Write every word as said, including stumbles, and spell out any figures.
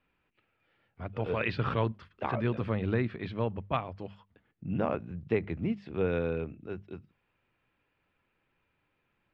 Maar toch wel is een groot uh, gedeelte nou, van je leven is wel bepaald, toch? Nou, ik denk het niet. Uh, het, het,